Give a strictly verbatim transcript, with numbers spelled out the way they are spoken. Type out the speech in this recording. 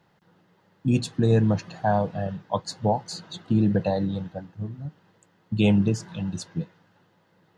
Each player must have an Xbox, Steel Battalion controller, game disc and display.